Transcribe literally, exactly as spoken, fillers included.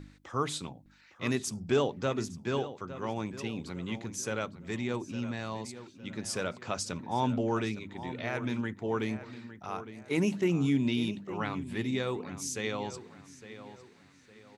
personal. And it's built, Dubb is built for growing teams. I mean, you can set up video emails, you can set up custom onboarding, you can do admin reporting, uh, anything you need around video and sales.